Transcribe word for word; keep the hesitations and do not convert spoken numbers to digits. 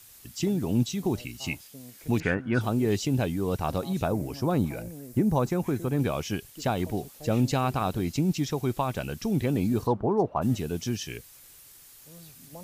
金融机构体系。目前，银行业信贷余额达到一百五十万亿元。银保监会昨天表示，下一步将加大对经济社会发展的重点领域和薄弱环节的支持。